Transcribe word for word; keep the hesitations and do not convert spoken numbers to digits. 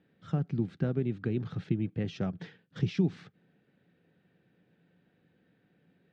אחת לוותה בנפגעים חפים מפשע. חישוף.